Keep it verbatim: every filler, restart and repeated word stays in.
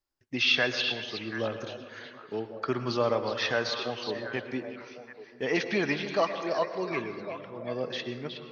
Shell sponsor yıllardır. O kırmızı araba, Shell sponsorluk hep bir... Ya F bir deyince ilk aklı, aklı geliyor. Ona da şeyim yok.